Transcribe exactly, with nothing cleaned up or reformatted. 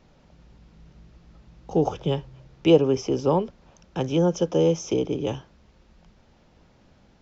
кухня первый сезон одиннадцатая серия